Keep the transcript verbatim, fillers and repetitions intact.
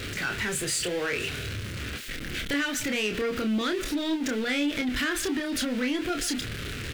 has the story. The House today broke a month-long delay and passed a bill to ramp up security